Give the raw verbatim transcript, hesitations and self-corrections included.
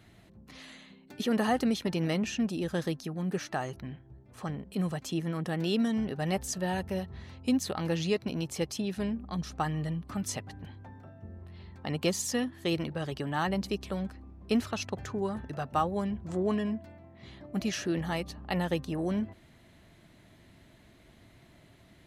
Ich unterhalte mich mit den Menschen, die ihre Region gestalten. Von innovativen Unternehmen über Netzwerke hin zu engagierten Initiativen und spannenden Konzepten. Meine Gäste reden über Regionalentwicklung, Infrastruktur, über Bauen, Wohnen und die Schönheit einer Region,